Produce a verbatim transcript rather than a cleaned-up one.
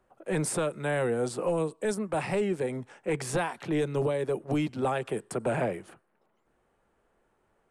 in certain areas, or isn't behaving exactly in the way that we'd like it to behave.